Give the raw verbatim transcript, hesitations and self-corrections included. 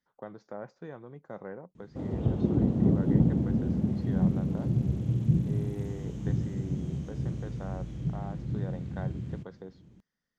Cuando estaba estudiando mi carrera, pues si bien yo soy de Ibagué, que pues es mi ciudad natal, eh, decidí pues empezar a estudiar en Cali, que pues es